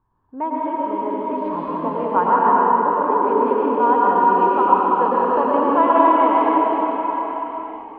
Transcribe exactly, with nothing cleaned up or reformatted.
मैं जिस लड़की से शादी करने वाला हूँ उससे मिलने के बाद मुझे काम जरूर करने पड़ रहा है।